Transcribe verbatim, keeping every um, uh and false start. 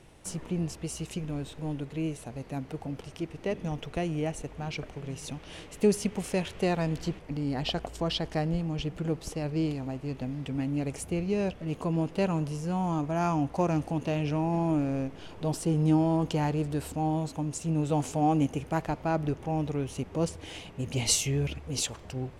Discipline spécifique dans le second degré, ça va être un peu compliqué peut-être, mais en tout cas, il y a cette marge de progression. C'était aussi pour faire taire un petit peu, à chaque fois, chaque année, moi j'ai pu l'observer, on va dire, de, de manière extérieure, les commentaires en disant, voilà, encore un contingent euh, d'enseignants qui arrivent de France, comme si nos enfants n'étaient pas capables de prendre ces postes. Mais bien sûr, et surtout,